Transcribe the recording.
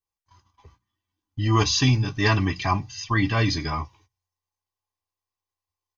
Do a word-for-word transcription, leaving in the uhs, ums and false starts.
You were seen at the enemy camp three days ago.